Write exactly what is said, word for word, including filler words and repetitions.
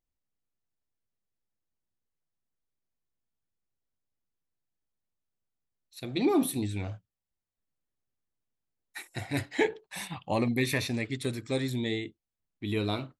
Sen bilmiyor musun yüzme? Oğlum beş yaşındaki çocuklar yüzmeyi biliyor lan.